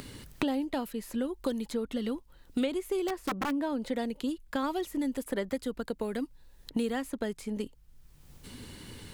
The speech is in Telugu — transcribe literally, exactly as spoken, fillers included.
క్లయింట్ ఆఫీసులో కొన్ని చోట్లలో మెరిసేలా శుభ్రంగా ఉంచడానికి కావలసినంత శ్రద్ధ చూపకపోవడం నిరాశపరిచింది.